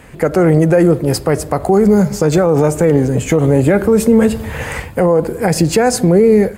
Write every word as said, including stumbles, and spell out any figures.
которые не дают мне спать спокойно. Сначала заставили, значит, черное зеркало снимать, вот, а сейчас мы